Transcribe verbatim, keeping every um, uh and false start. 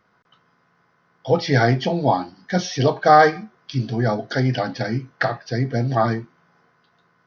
嗰次喺中環吉士笠街見到有雞蛋仔格仔餅賣